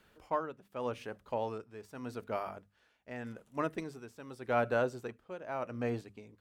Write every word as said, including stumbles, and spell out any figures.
part of the fellowship called the Assemblies of God. And one of the things that the Assemblies of God does is they put out a Mesa game